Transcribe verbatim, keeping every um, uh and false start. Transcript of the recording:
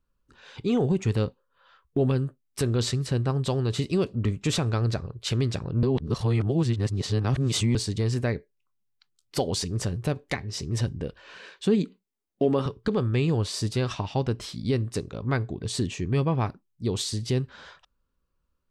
因为我会觉得我们整个行程当中呢，其实因为旅就像刚刚讲前面讲的，如果很有目的性的时间，然后你其余的时间是在走行程，在赶行程的，所以我们根本没有时间好好的体验整个曼谷的市区，没有办法有时间